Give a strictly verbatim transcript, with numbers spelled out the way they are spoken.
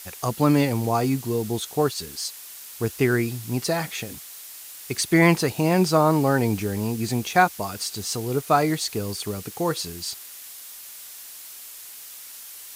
at Uplimit and Y U Global's courses, where theory meets action. Experience a hands-on learning journey using chatbots to solidify your skills throughout the courses.